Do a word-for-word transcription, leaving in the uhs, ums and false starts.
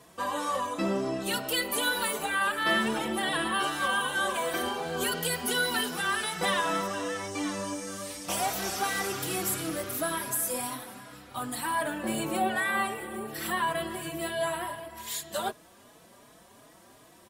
You can do it right now. You can do it right now. Everybody gives you advice, yeah, on how to live your life, how to live your life. Don't